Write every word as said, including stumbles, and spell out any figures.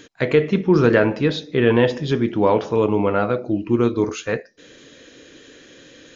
Aquest tipus de llànties eren estris habituals de l'anomenada cultura Dorset.